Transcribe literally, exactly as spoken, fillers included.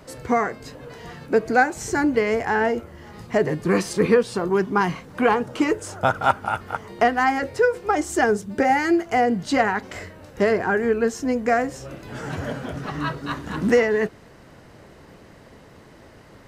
part. But last Sunday, I had a dress rehearsal with my grandkids. And I had two of my sons, Ben and Jack. Hey, are you listening, guys? They're